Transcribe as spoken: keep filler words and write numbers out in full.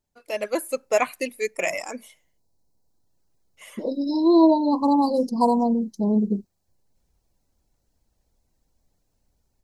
انا بس اقترحت الفكرة يعني. لا لا لا لا، حرام عليك حرام عليك، تعملي كده.